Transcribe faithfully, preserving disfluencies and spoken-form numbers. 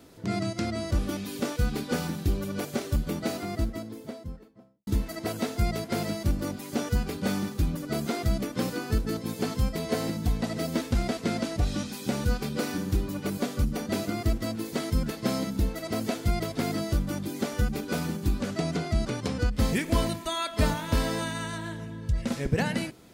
E quando toca, é pra ninguém.